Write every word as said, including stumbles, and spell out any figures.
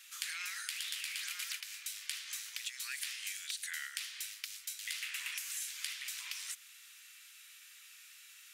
Car? Or would you like a used car? Maybe both? Maybe both?